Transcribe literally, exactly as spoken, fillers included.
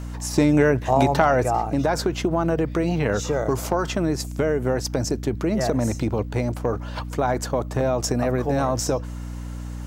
singer, oh guitarist, and that's what you wanted to bring here. Sure. Unfortunately, it's very, very expensive to bring yes. so many people, paying for flights, hotels, and of everything course. else. So